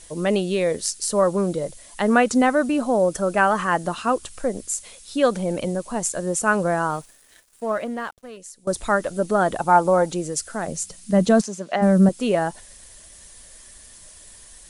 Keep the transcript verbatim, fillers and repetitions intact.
many years, sore wounded, and might never be whole till Galahad the Haut Prince healed him in the quest of the Sangreal. For in that place was part of the blood of our Lord Jesus Christ, that Joseph of Arimathea